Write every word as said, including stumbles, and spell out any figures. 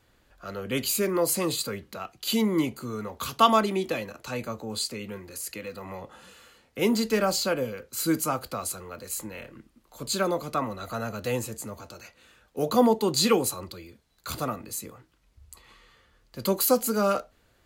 あの、歴戦の戦士といった筋肉の塊みたいな体格をしているんですけれども、演じてらっしゃるスーツアクターさんがですね、こちらの方もなかなか伝説の方で、岡本二郎さんという方なんですよ。で、特撮が